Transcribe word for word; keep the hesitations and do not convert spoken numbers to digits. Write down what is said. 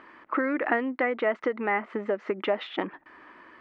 Crude, undigested masses of suggestion.